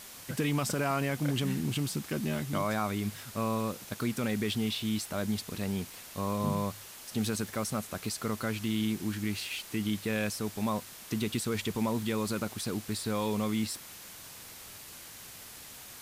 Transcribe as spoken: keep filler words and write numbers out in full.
kterýma se reálně jako můžeme můžem setkat nějak. No, já vím. O, takový to nejběžnější stavební spoření. O, hmm. S tím se setkal snad taky skoro každý, už když ty dítě jsou pomal, ty děti jsou ještě pomalu v děloze, tak už se upisujou nový